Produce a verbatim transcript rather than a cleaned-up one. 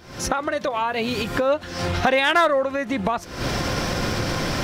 सामने तो आ रही एक हरियाणा रोडवेज की बस